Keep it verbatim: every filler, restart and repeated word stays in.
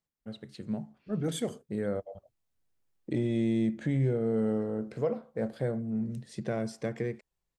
respectivement. Ouais, bien sûr. Et, euh, et puis, euh, puis voilà. Et après, on- si tu as, si t'as